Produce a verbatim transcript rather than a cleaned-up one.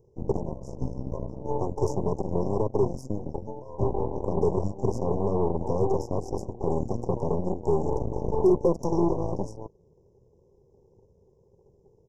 La cosa no era previsible. Cuando dos expresaron la voluntad de casarse, sus parientes trataron de impedirlo. ¿Y por qué no lo eres?